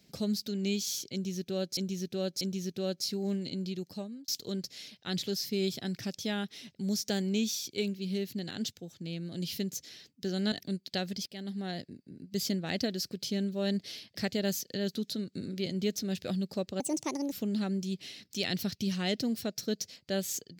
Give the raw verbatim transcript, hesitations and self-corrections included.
kommst du nicht in die Situation, in die Situation, in die Situation, in die du kommst, und anschlussfähig an Katja muss dann nicht irgendwie Hilfen in Anspruch nehmen. Und ich finde es besonders, und da würde ich gerne noch mal ein bisschen weiter diskutieren wollen, Katja, dass, dass du zum, wir in dir zum Beispiel auch eine Kooperationspartnerin gefunden haben, die, die einfach die Haltung vertritt, dass